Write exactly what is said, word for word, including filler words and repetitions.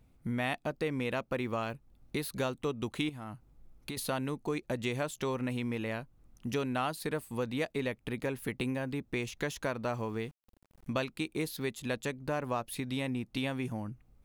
ਮੈਂ ਅਤੇ ਮੇਰਾ ਪਰਿਵਾਰ ਇਸ ਗੱਲ ਤੋਂ ਦੁਖੀ ਹਾਂ ਕਿ ਸਾਨੂੰ ਕੋਈ ਅਜਿਹਾ ਸਟੋਰ ਨਹੀਂ ਮਿਲਿਆ ਜੋ ਨਾ ਸਿਰਫ ਵਧੀਆ ਇਲੈਕਟ੍ਰੀਕਲ ਫਿਟਿੰਗਾਂ ਦੀ ਪੇਸ਼ਕਸ਼ ਕਰਦਾ ਹੋਵੇ ਬਲਕਿ ਇਸ ਵਿੱਚ ਲਚਕਦਾਰ ਵਾਪਸੀ ਦੀਆਂ ਨੀਤੀਆਂ ਵੀ ਹੋਣ।